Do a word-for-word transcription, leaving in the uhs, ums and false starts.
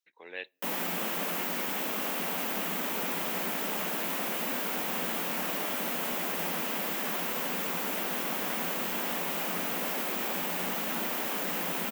Colette.